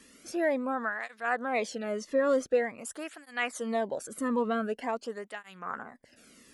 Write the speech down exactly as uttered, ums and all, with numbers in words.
Hearing a murmur of admiration at his fearless bearing escaped from the knights and nobles assembled round the couch of the dying monarch.